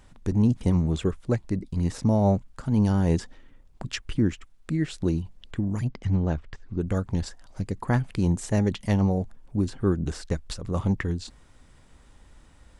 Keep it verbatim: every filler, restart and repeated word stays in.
Beneath him was reflected in his small, cunning eyes, which pierced fiercely to right and left through the darkness like a crafty and savage animal who has heard the steps of the hunters.